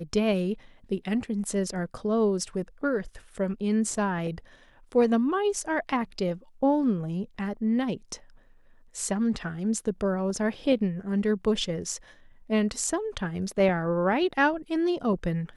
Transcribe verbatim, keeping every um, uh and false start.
By day, the entrances are closed with earth from inside, for the mice are active only at night. Sometimes the burrows are hidden under bushes, and sometimes they are right out in the open,